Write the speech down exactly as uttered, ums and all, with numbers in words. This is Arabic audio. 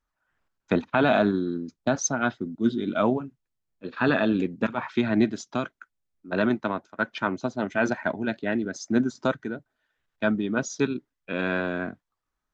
في الحلقة التاسعة في الجزء الأول، الحلقة اللي اتذبح فيها نيد ستارك. ما دام أنت ما اتفرجتش على المسلسل أنا مش عايز أحرقهولك يعني، بس نيد ستارك ده كان بيمثل آه